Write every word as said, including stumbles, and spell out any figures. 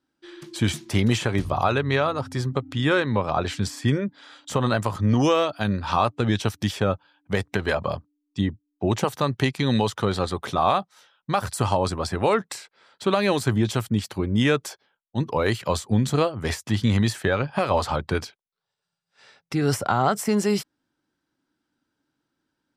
systemischer Rivale mehr nach diesem Papier im moralischen Sinn, sondern einfach nur ein harter wirtschaftlicher Wettbewerber. Die Botschaft an Peking und Moskau ist also klar: Macht zu Hause, was ihr wollt, solange ihr unsere Wirtschaft nicht ruiniert und euch aus unserer westlichen Hemisphäre heraushaltet. Die U S A ziehen sich